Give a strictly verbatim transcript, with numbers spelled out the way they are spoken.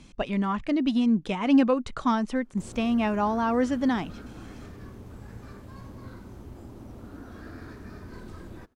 But you're not going to begin gadding about to concerts and staying out all hours of the night.